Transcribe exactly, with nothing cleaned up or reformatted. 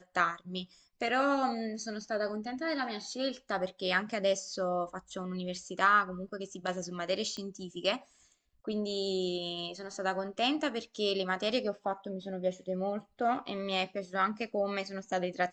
adattarmi, però mh, sono stata contenta della mia scelta perché anche adesso faccio un'università comunque che si basa su materie scientifiche, quindi sono stata contenta perché le materie che ho fatto mi sono piaciute molto e mi è piaciuto anche come sono state trattate